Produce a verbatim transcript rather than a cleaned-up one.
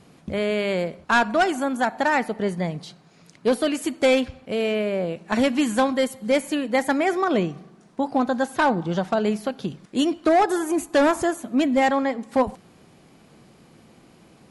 É, há dois anos atrás, senhor presidente, eu solicitei é, a revisão desse, desse, dessa mesma lei, por conta da saúde, eu já falei isso aqui. E em todas as instâncias me deram... For,